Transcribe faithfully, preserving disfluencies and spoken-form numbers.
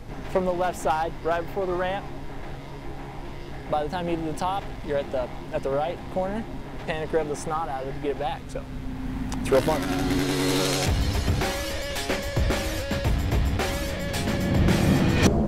from the left side, right before the ramp. By the time you get to the top, you're at the at the right corner. Panic rev the snot out of it to get it back. So it's real fun.